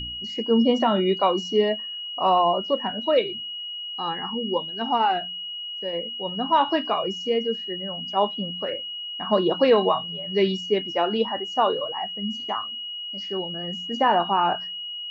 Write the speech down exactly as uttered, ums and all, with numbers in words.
是更偏向于搞一些呃座谈会啊、呃，然后我们的话，对我们的话会搞一些就是那种招聘会，然后也会有往年的一些比较厉害的校友来分享，但是我们私下的话。